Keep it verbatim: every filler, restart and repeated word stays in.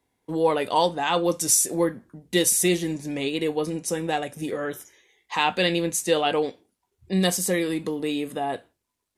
war, like all that was des- were decisions made. It wasn't something that like the Earth happened, and even still, I don't necessarily believe that